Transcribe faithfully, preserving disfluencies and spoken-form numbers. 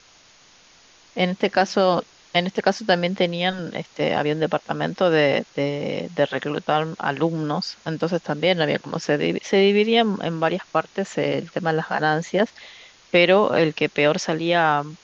En este caso, en este caso también tenían, este, había un departamento de, de, de reclutar alumnos, entonces también había como se, di- se dividía en, en varias partes el tema de las ganancias, pero el que peor salía